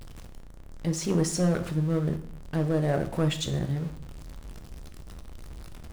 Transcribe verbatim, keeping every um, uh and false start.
As he was silent for the moment, I let out a question at him.